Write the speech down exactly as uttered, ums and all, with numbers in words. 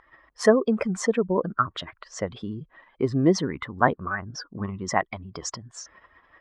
So inconsiderable an object, said he, is misery to light minds when it is at any distance.